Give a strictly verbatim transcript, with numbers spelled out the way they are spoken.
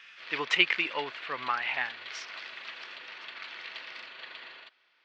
They will take the oath from my hands.